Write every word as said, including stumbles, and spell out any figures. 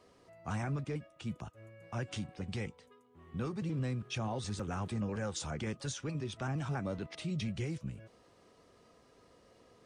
I am a gatekeeper. I keep the gate. Nobody named Charles is allowed in, or else I get to swing this banhammer that T G gave me.